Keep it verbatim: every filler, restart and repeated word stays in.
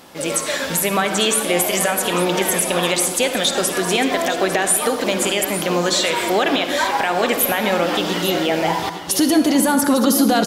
Взаимодействие с Рязанским медицинским университетом, что студенты в такой доступной, интересной для малышей форме проводят с нами уроки гигиены. Студенты Рязанского государственного